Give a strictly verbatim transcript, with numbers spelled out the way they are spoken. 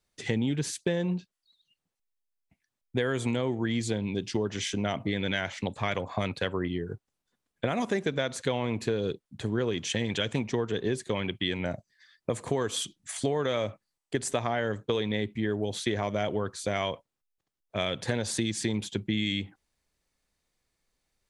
continue to spend, there is no reason that Georgia should not be in the national title hunt every year. And I don't think that that's going to, to really change. I think Georgia is going to be in that. Of course, Florida gets the hire of Billy Napier. We'll see how that works out. Uh, Tennessee seems to be